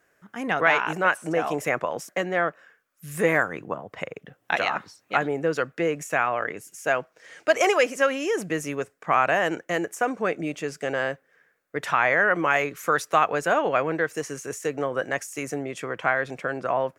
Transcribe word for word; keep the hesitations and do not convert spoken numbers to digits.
I know right? that. He's not making samples. And they're very well paid jobs. Uh, yeah, yeah. I mean, those are big salaries. So, but anyway, so he is busy with Prada, and, and at some point, Mucha is going to retire. And my first thought was, oh, I wonder if this is a signal that next season Mucha retires and turns all of